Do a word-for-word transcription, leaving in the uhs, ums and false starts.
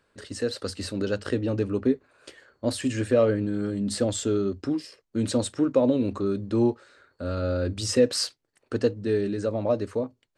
triceps parce qu'ils sont déjà très bien développés. Ensuite, je vais faire une, une séance euh, push, une séance pull, pardon, donc euh, dos, euh, biceps, peut-être des- les avant-bras des fois.